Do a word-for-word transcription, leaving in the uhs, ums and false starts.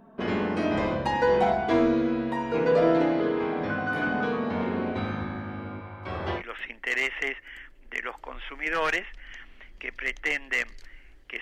Y los intereses de los consumidores que pretenden que